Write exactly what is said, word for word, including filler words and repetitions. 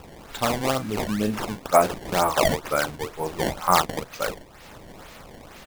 Timer müssen mindestens dreißig Jahre alt sein, bevor sie ein Haken bezeichnen.